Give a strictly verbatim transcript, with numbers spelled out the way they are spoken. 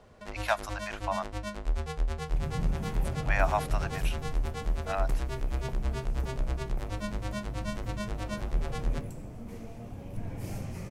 İki haftada bir falan. Veya haftada bir. Evet.